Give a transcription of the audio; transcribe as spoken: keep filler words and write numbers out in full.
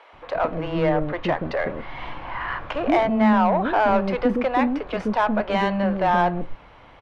of the uh, projector. Okay, and now uh, to disconnect, just tap again that